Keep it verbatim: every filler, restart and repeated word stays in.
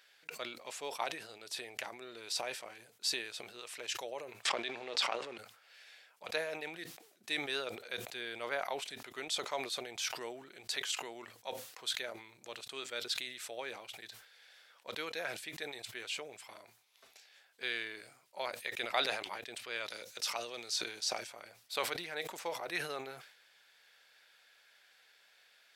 og, og få rettighederne til en gammel sci-fi-serie, som hedder Flash Gordon fra nitten trediverne. Og der er nemlig det med, at, at når hver afsnit begyndte, så kom der sådan en scroll, en tekst-scroll op på skærmen, hvor der stod, hvad der skete i forrige afsnit. Og det var der, han fik den inspiration fra. Øh, og generelt er han meget inspireret af, af tredivernes uh, sci-fi. Så fordi han ikke kunne få rettighederne,